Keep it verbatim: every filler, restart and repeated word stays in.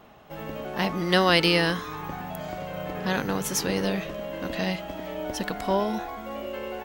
I have no idea. I don't know what's this way either. Okay. It's like a pole.